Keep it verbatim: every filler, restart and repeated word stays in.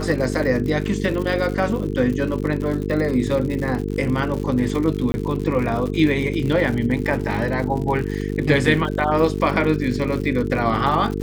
hacer las tareas. El día que usted no me haga caso, entonces yo no prendo el televisor ni nada. Hermano, con eso lo tuve controlado y veía, y no, y a mí me encantaba Dragon Ball. Entonces he matado a dos pájaros de un solo tiro. Trabajaba